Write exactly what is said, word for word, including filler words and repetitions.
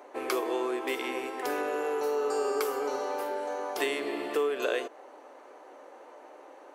Rồi bị thương, tim tôi lại